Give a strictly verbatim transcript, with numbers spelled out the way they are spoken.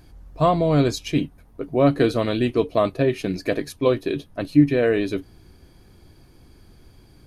Palm oil is cheap, but workers on illegal plantations get exploited and huge areas of